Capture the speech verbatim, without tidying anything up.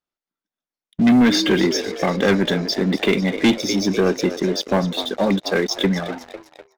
Numerous studies have found evidence indicating a fetus's ability to respond to auditory stimuli.